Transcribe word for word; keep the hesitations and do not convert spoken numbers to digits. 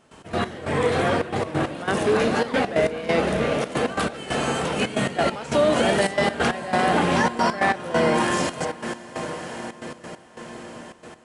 My food's in the bag. Got mussels and then I got crab legs.